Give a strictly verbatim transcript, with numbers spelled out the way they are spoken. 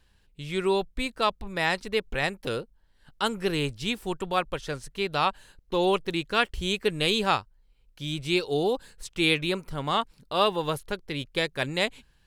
योरपी cup match दे परैंत्त अंग्रेजी football प्रशंसकें दा तौर-तरीका ठीक नेईं हा की जे ओह् स्टेडियम थमां अव्यवस्थत तरीके कन्नै